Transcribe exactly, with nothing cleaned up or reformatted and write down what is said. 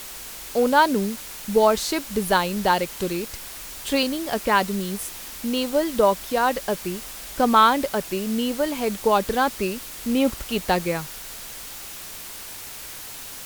ਉਨ੍ਹਾਂ ਨੂੰ ਵਾਰਸ਼ਿਪ design directorate, training academies, naval dockyard ਅਤੇ ਕਮਾਂਡ ਅਤੇ ਨੇਵਲ ਹੈੱਡਕੁਆਰਟਰਾਂ ਤੇ ਨਿਯੁਕਤ ਕੀਤਾ ਗਿਆ।